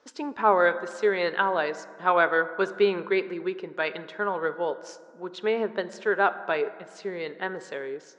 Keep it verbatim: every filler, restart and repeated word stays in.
The resisting power of the Syrian allies, however, was being greatly weakened by internal revolts, which may have been stirred up by Assyrian emissaries.